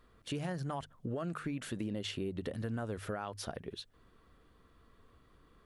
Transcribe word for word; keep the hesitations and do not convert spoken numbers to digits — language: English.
She has not one creed for the initiated and another for outsiders.